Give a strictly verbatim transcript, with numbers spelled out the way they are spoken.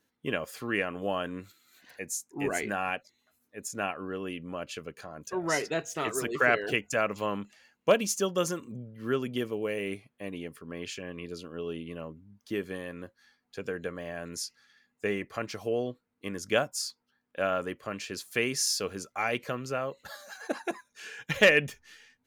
you know, three on one. It's it's right. not it's not really much of a contest. Right, that's not it's really the crap fair. Kicked out of him. But he still doesn't really give away any information. He doesn't really, you know, give in to their demands. They punch a hole in his guts. Uh, they punch his face, so his eye comes out. And